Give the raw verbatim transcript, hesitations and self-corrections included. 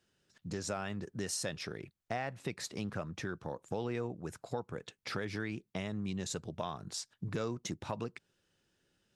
Designed this century. Add fixed income to your portfolio with corporate, treasury, and municipal bonds. Go to public